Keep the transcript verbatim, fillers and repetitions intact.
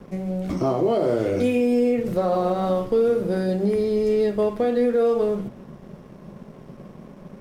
Ah ouais. Il va revenir auprès du loro.